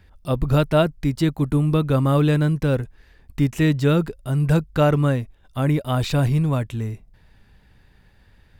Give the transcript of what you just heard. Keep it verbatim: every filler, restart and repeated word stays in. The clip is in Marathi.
अपघातात तिचे कुटुंब गमावल्यानंतर तिचे जग अंधकारमय आणि आशाहीन वाटले.